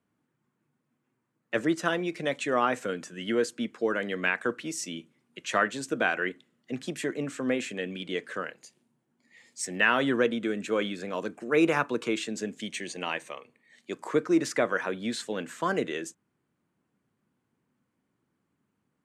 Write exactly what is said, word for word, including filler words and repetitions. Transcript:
Every time you connect your iPhone to the U S B port on your Mac or P C, it charges the battery and keeps your information and media current. So now you're ready to enjoy using all the great applications and features in iPhone. You'll quickly discover how useful and fun it is